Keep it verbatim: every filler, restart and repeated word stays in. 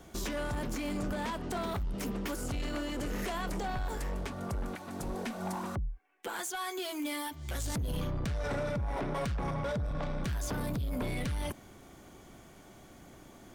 Еще один глоток, и после выдоха вдох. Позвони мне, позвони. Позвони мне.